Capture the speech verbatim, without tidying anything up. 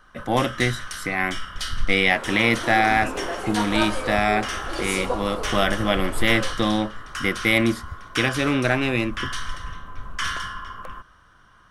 deportes, sean eh, atletas, futbolistas, eh, jugadores de baloncesto, de tenis. Quiero hacer un gran evento